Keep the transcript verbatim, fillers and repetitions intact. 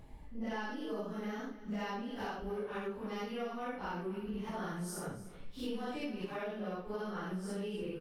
দামী গহনা, দামী কাপোৰ আৰু সোণালী ৰঙৰ পাগুৰি পিন্ধা মানুহজন সিহঁতে বিহাৰত লগ পোৱা মানুহজনেই